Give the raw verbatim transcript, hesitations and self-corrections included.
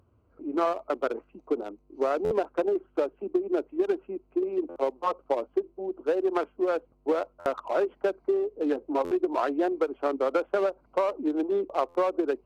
اینا بررسی کنن و این محکمه سیاسی به این نتیجه رسید که این انتخابات فاسد بود، غیر مشروع است و خواهش کرد که یک مورد معین برشان داده شود تا یعنی افراد